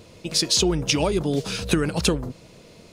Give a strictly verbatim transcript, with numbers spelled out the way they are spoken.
makes it so enjoyable through an utter